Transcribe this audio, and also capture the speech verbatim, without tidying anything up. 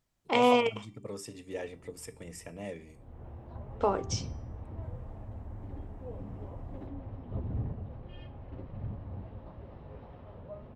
Posso dar É, uma dica pra você de viagem pra você conhecer a neve? pode.